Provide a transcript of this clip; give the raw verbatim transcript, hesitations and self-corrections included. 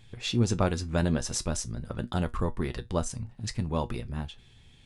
She was about as venomous a specimen of an unappropriated blessing as can well be imagined.